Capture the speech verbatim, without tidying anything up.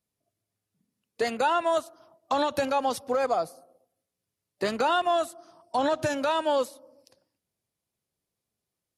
Tengamos o no tengamos pruebas, tengamos o no tengamos